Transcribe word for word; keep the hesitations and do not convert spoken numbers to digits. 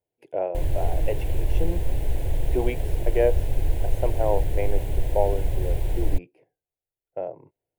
of uh, education, two weeks, I guess. I somehow managed to fall into a two week um,